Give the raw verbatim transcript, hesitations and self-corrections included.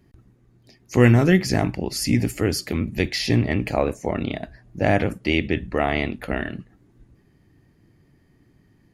For another example, see the first conviction in California, that of David Brian Kern.